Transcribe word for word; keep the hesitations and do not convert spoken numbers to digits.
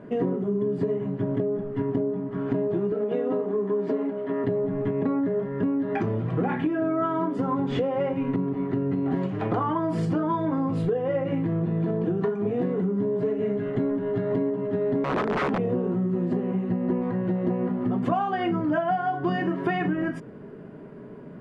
Music, to the music. Rock your arms on shade, on a stone's bay. To the music, to the music. I'm falling in love with a favorite.